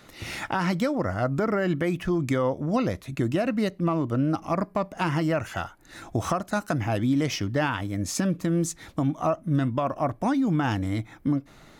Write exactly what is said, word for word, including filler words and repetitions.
أها جورا در البيتو جو ولت جو جربية ملبن أربب أها يرخا وخرطة قم هابيلة شداعين سمتمز من بار أربايو ماني من